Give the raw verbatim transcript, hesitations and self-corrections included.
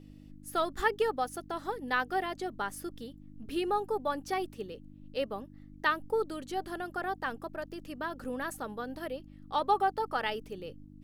ସୌଭାଗ୍ୟବଶତଃ ନାଗରାଜ ବାସୁକୀ ଭୀମଙ୍କୁ ବଞ୍ଚାଇଥିଲେ ଏବଂ ତାଙ୍କୁ ଦୁର୍ଯ୍ୟୋଧନଙ୍କର ତାଙ୍କ ପ୍ରତି ଥିବା ଘୃଣା ସମ୍ବନ୍ଧରେ ଅବଗତ କରାଇଥିଲେ ।